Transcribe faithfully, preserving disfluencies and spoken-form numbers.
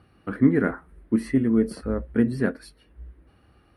В мира усиливается предвзятость.